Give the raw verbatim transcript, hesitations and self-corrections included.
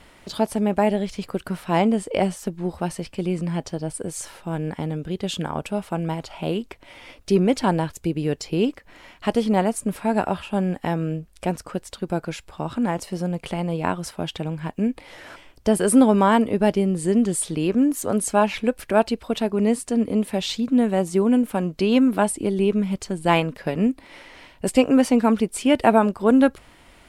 Trotzdem mir beide richtig gut gefallen. Das erste Buch, was ich gelesen hatte, das ist von einem britischen Autor, von Matt Haig. Die Mitternachtsbibliothek. Hatte ich in der letzten Folge auch schon ähm, ganz kurz drüber gesprochen, als wir so eine kleine Jahresvorstellung hatten. Das ist ein Roman über den Sinn des Lebens, und zwar schlüpft dort die Protagonistin in verschiedene Versionen von dem, was ihr Leben hätte sein können. Das klingt ein bisschen kompliziert, aber im Grunde